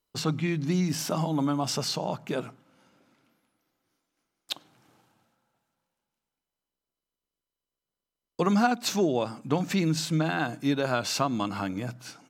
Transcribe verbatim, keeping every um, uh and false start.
Och så Gud visar honom en massa saker. Och de här två, de finns med i det här sammanhanget.